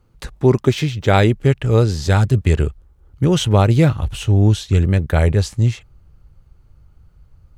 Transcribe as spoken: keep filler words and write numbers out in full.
تہٕ پُرکشش جایہ پیٹھ ٲس زیادٕ برٕ ۔ مےٚ اوس واریاہ افسوس ییٚلہ مےٚ گایڈس نش